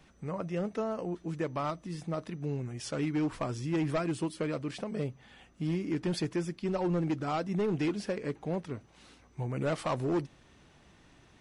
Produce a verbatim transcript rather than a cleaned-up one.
Não adianta os debates na tribuna. Isso aí eu fazia e vários outros vereadores também. E eu tenho certeza que na unanimidade nenhum deles é, é contra. Mas não é a favor.